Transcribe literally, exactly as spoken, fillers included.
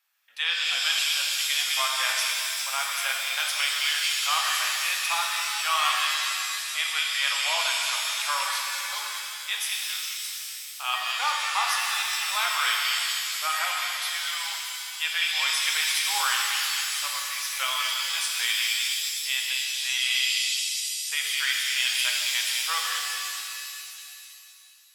did. I mentioned at the beginning of the podcast, when I was at the Pennsylvania Leadership Conference, I did talk with John and with Deanna Walden from the Charles Koch Institute um, about possibly collaborating, about helping to give a voice, give a story to some of these felons participating in the Safe Streets and Second Chances program.